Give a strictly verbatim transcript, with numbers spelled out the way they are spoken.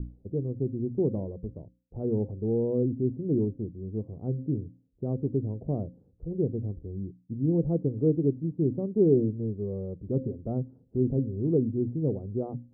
电动车其实做到了不少，它有很多一些新的优势，比如说很安静，加速非常快，充电非常便宜，以及因为它整个这个机械相对那个比较简单，所以它引入了一些新的玩家，